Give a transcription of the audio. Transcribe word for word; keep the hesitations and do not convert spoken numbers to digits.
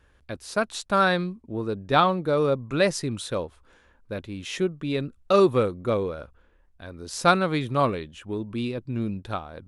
At such time will the down-goer bless himself that he should be an over-goer, and the sun of his knowledge will be at noontide.